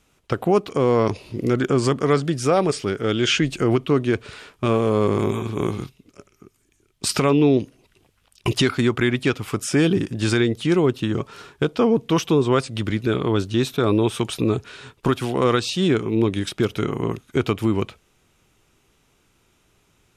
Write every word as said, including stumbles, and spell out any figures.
Так вот, разбить замыслы, лишить в итоге страну тех ее приоритетов и целей, дезориентировать ее, это вот то, что называется гибридное воздействие. Оно, собственно, против России, многие эксперты этот вывод